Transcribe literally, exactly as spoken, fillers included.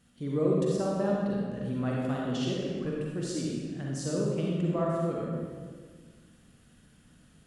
He rode to Southampton that he might find a ship equipped for sea, and so came to Barfleur.